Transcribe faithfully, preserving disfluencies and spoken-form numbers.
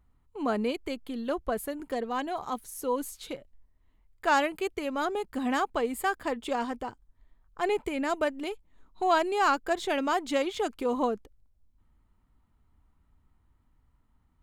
મને તે કિલ્લો પસંદ કરવાનો અફસોસ છે, કારણ કે તેમાં મેં ઘણા પૈસા ખર્ચ્યા હતા અને તેના બદલે હું અન્ય આકર્ષણમાં જઈ શક્યો હોત.